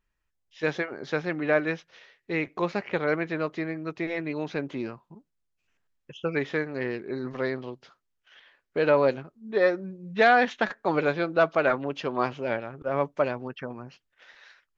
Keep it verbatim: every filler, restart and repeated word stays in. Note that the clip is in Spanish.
Se hacen, se hacen virales eh, cosas que realmente no tienen, no tienen ningún sentido, ¿no? Eso le dicen el, el brain rot. Pero bueno, de- ya esta conversación da para mucho más, la verdad, da para mucho más.